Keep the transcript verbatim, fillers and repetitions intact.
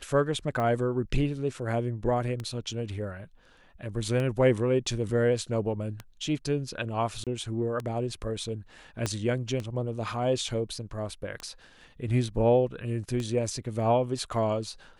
Fergus MacIvor repeatedly for having brought him such an adherent, and presented Waverley to the various noblemen, chieftains, and officers who were about his person as a young gentleman of the highest hopes and prospects, in whose bold and enthusiastic avowal of his cause